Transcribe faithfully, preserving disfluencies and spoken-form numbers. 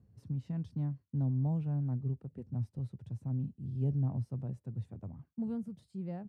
miesięcznie, no może na grupę piętnaście osób czasami jedna osoba jest tego świadoma. Mówiąc uczciwie,